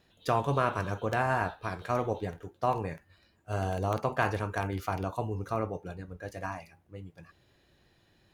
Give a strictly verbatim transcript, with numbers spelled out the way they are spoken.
จองเข้ามาผ่าน Agoda ผ่านเข้าระบบอย่างถูกต้องเนี่ยเอ่อเราต้องการจะทำการรีฟันแล้วข้อมูลมันเข้าระบบแล้วเนี่ยมันก็จะได้ครับไม่มีปัญหา